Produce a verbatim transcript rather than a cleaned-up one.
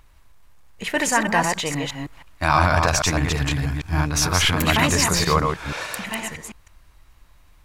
Ich würde sagen, das Jingle. Ja, das Jingle, der Jingle. Ja, das war schon immer eine Diskussion. Ich weiß es.